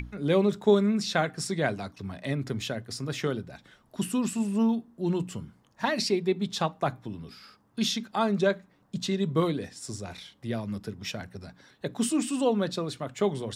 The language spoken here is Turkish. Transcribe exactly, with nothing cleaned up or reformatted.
Leonard Cohen'in şarkısı geldi aklıma. Anthem şarkısında şöyle der. Kusursuzluğu unutun. Her şeyde bir çatlak bulunur. Işık ancak içeri böyle sızar diye anlatır bu şarkıda. Ya kusursuz olmaya çalışmak çok zor.